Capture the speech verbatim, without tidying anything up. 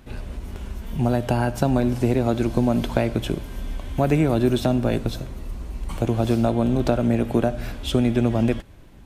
मलाई थाहा छ मैले धेरै हजुरको मन दुखाएको छु। मदेखि हजुर रुचाउनु भएको छ। बरु हजुर नबोल्नु, तर मेरो कुरा सुनिदिनु भन्दै